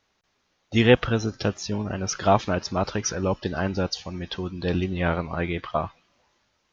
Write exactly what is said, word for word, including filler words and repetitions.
Die Repräsentation eines Graphen als Matrix erlaubt den Einsatz von Methoden der linearen Algebra.